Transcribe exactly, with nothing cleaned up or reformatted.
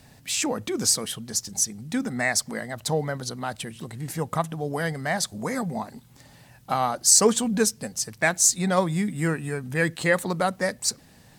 Sure, do the social distancing, do the mask wearing. I've told members of my church, look, if you feel comfortable wearing a mask, wear one. Uh, social distance, if that's, you know, you, you're, you're very careful about that.